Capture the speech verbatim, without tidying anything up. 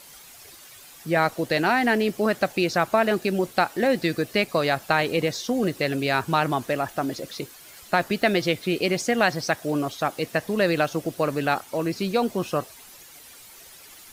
Ja kuten aina, niin puhetta piisaa paljonkin, mutta löytyykö tekoja tai edes suunnitelmia maailman pelastamiseksi? Tai pitämiseksi edes sellaisessa kunnossa, että tulevilla sukupolvilla olisi jonkun sortin